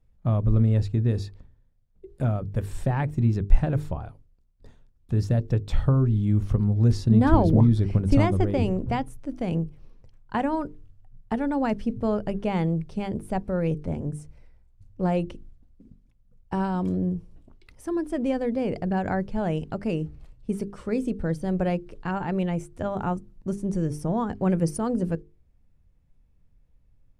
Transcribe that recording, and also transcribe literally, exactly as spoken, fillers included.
Uh, but let me ask you this. Uh, the fact that he's a pedophile, does that deter you from listening no. to his music when it's See, on the radio? See, that's the thing. That's the thing. I don't, I don't know why people, again, can't separate things. Like, um, someone said the other day about R. Kelly. Okay, he's a crazy person, but I, I, I mean, I still, I'll listen to the song, one of his songs if a